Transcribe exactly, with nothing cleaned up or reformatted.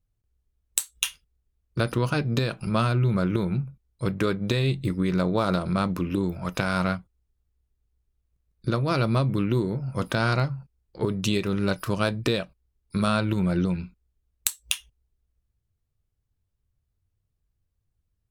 Latuke adek ma alum alum odode i wi lawala ma bulu otara. Lawala ma bulu otara odyedo latuke adek ma alum alum.